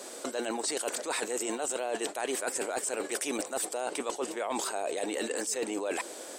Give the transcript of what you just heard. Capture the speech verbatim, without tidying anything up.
أن الموسيقى تتوحد هذه النظرة للتعريف أكثر وأكثر بقيمة نفطة كما قلت بعمقها يعني الإنساني والحيواني.